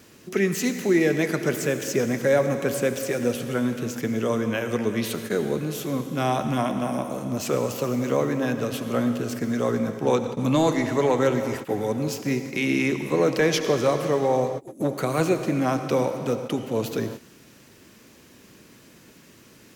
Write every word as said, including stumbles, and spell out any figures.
U principu je neka percepcija, neka javna percepcija da su braniteljske mirovine vrlo visoke u odnosu na, na, na, na sve ostale mirovine, da su braniteljske mirovine plod mnogih vrlo velikih pogodnosti i vrlo je teško zapravo ukazati na to da tu postoji